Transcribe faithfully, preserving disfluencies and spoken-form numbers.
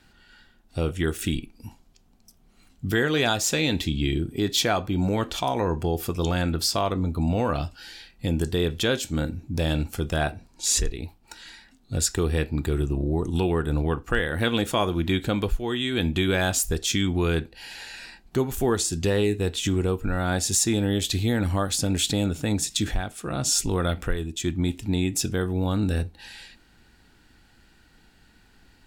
of your feet. Verily I say unto you, it shall be more tolerable for the land of Sodom and Gomorrah in the day of judgment than for that city. Let's go ahead and go to the Lord in a word of prayer. Heavenly Father, we do come before you and do ask that you would go before us today, that you would open our eyes to see and our ears to hear and our hearts to understand the things that you have for us. Lord, I pray that you would meet the needs of everyone that